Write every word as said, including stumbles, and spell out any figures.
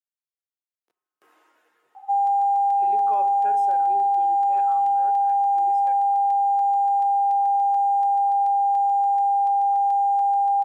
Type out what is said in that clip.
Helicopter service built a hangar and base at